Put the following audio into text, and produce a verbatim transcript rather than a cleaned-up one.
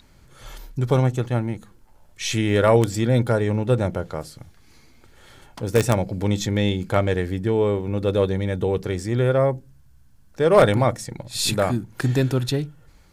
După nu mai cheltuiam nimic. Și erau zile în care eu nu dădeam pe acasă. Îți dai seama, cu bunicii mei camere video, nu dădeau de mine două, trei zile, era teroare maximă. Și da. c- când te întorceai?